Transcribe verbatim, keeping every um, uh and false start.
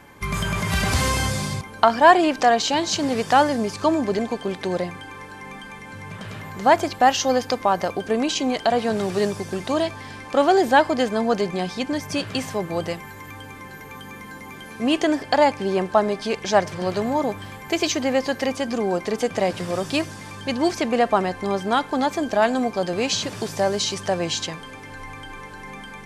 Аграріїв Таращанщини вітали в міському будинку культури. двадцять першого листопада у приміщенні районного будинку культури провели заходи з нагоди Дня Гідності і Свободи. Мітинг «Реквієм пам'яті жертв Голодомору тисяча дев'ятсот тридцять другого — тридцять третього років» відбувся біля пам'ятного знаку на центральному кладовищі у селищі Ставище.